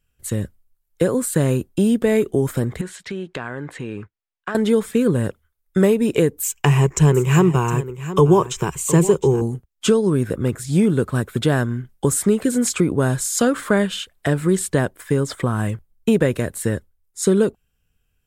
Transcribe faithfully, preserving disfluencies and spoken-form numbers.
it'll say eBay Authenticity Guarantee. And you'll feel it. Maybe it's a head-turning handbag, a watch that says it all, jewelry that makes you look like the gem, or sneakers and streetwear so fresh every step feels fly. eBay gets it. So look